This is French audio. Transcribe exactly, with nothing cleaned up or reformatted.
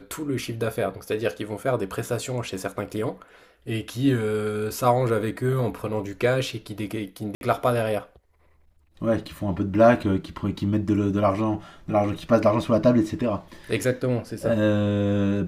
tout le chiffre d'affaires. Donc c'est-à-dire qu'ils vont faire des prestations chez certains clients et qui euh, s'arrangent avec eux en prenant du cash et qui, dé- qui ne déclarent pas derrière. Ouais, qui font un peu de blague, euh, qui, qui mettent de, de, l'argent, de l'argent, qui passent de l'argent sur la table, et cetera. Exactement, c'est ça. Euh,